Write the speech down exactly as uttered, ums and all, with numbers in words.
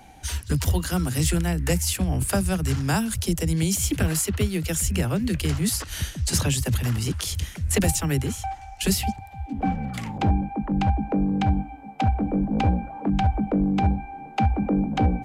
Le programme régional d'action en faveur des mares qui est animé ici par le C P I E Quercy-Garonne de Caylus. Ce sera juste après la musique. Sébastien Bédé, je suis.